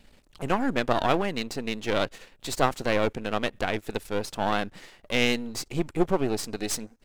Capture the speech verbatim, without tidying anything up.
And I remember I went into Ninja just after they opened, and I met Dave for the first time, and he, he'll probably listen to this and